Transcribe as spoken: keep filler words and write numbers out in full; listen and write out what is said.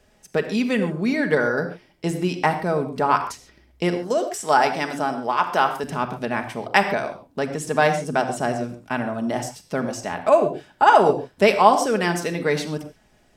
But even weirder is the Echo Dot. It looks like Amazon lopped off the top of an actual Echo. Like this device is about the size of, I don't know, a Nest thermostat. Oh, oh, they also announced integration with